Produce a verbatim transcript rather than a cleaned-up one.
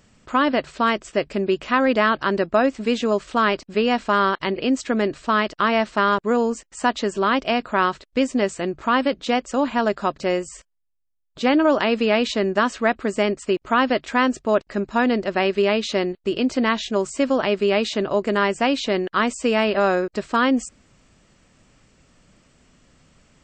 Private flights that can be carried out under both visual flight (V F R) and instrument flight (I F R) rules, such as light aircraft, business and private jets or helicopters. General aviation thus represents the private transport component of aviation. The International Civil Aviation Organization (I C A O) defines